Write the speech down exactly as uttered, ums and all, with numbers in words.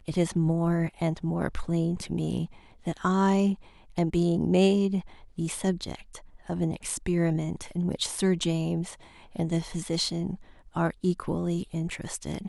it is more and more plain to me that I am being made the subject of an experiment in which Sir James and the physician are equally interested.